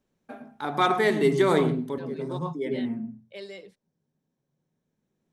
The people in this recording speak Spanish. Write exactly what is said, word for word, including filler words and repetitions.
Aparte del de Joy, porque los dos tienen. El de